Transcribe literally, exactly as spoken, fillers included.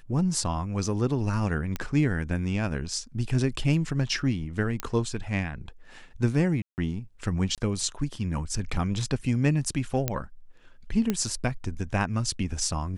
One song was a little louder and clearer than the others because it came from a tree very close at hand, the very tree from which those squeaky notes had come just a few minutes before. Peter suspected that that must be the song